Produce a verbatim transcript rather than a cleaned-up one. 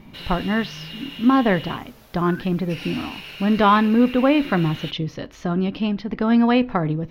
partner's mother died. Dawn came to the funeral. When Dawn moved away from Massachusetts, Sonia came to the going away party with